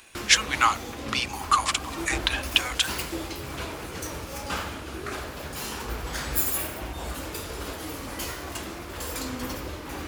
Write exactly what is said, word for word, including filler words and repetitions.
Should we not be more comfortable, Ed Durden?